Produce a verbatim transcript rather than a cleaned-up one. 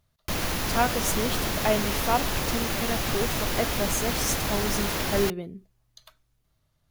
Tageslicht hat eine Farbtemperatur von etwa sechstausend Kelvin.